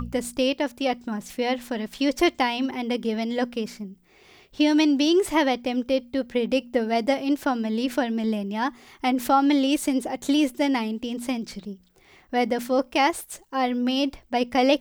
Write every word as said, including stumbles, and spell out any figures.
the state of the atmosphere for a future time and a given location. Human beings have attempted to predict the weather informally for millennia and formally since at least the nineteenth century. Weather forecasts are made by collecting